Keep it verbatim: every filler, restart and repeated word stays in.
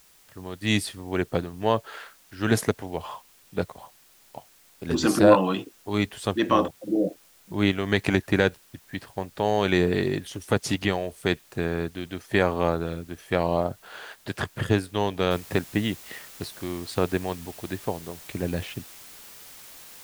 Je me dis, si vous voulez pas de moi, je laisse le pouvoir. D'accord. Bon. Il a Tout dit ça. simplement, oui. Oui, tout simplement. Dépendant. Oui, le mec, il était là depuis trente ans. Il, est, il se fatiguait, en fait, euh, de, de faire, euh, de faire, euh, d'être président d'un tel pays. Parce que ça demande beaucoup d'efforts. Donc, il a lâché.